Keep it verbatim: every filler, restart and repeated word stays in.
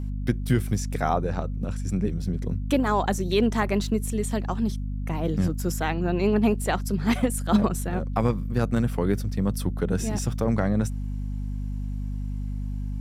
Bedürfnisgrade hat nach diesen Lebensmitteln. Genau, also jeden Tag ein Schnitzel ist halt auch nicht geil ja. sozusagen, sondern irgendwann hängt es ja auch zum Hals raus. Ja. Ja. Aber wir hatten eine Folge zum Thema Zucker. Das ja. ist auch darum gegangen, dass